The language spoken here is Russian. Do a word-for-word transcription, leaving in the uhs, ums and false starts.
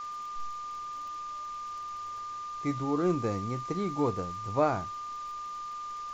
ты дурында не три года два